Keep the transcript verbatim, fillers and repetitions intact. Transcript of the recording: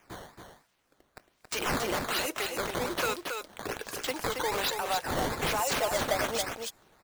Die, die Pipe ist so gut, das klingt so komisch, aber ich weiß ja, dass das nicht, nicht